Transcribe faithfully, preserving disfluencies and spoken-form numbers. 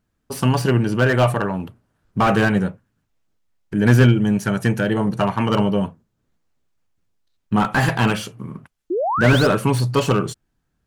الممثل المصري بالنسبه لي جعفر العمدة، بعد يعني ده، اللي نزل من سنتين تقريبا بتاع محمد رمضان. مع أه انا ش... ده نزل ألفين وستاشر.